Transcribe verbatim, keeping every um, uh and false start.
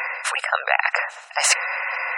if we come back. I